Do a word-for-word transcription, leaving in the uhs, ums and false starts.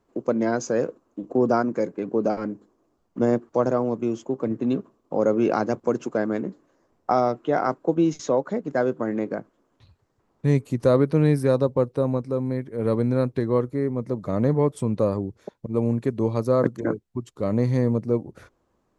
उपन्यास है, गोदान करके, गोदान। मैं पढ़ रहा हूँ अभी उसको कंटिन्यू, और अभी आधा पढ़ चुका है मैंने। आ, क्या आपको भी शौक है किताबें पढ़ने का? नहीं, किताबें तो नहीं ज्यादा पढ़ता। मतलब मैं रविंद्रनाथ टैगोर के मतलब गाने बहुत सुनता हूँ। मतलब उनके दो हजार अच्छा। कुछ गाने हैं, मतलब